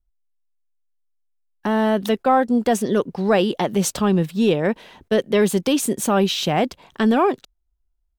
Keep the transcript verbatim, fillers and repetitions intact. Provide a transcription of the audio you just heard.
Uh, the garden doesn't look great at this time of year, but there's a decent-sized shed and there aren't